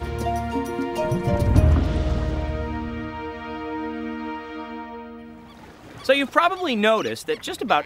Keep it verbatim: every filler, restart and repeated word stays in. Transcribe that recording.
So you've probably noticed that just about